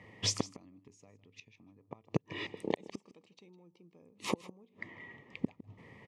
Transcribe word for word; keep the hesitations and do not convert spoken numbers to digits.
anumite site-uri și așa mai departe. Ai spus că petreceai mult timp pe forumuri? Da.